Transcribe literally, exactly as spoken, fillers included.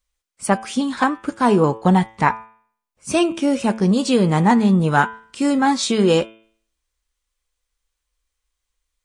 作品頒布会を行った。せんきゅうひゃくにじゅうななねんにはきゅうまんしゅうへ